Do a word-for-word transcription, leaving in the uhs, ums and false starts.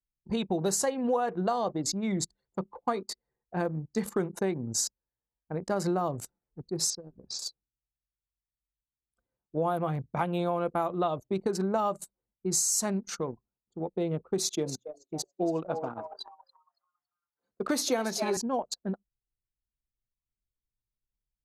people. The same word love is used for quite um, different things, and it does love a disservice. Why am I banging on about love? Because love is central to what being a Christian is all about. But Christianity is not an